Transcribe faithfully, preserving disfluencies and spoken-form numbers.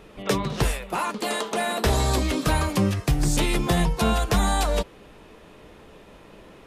Entonces, pa' que preguntan si me conocen.